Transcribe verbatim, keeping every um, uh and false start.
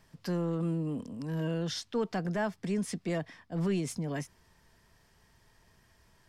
Что тогда, в принципе, выяснилось?